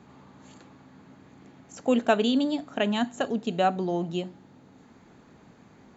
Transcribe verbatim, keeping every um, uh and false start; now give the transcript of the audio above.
сколько времени хранятся у тебя блоги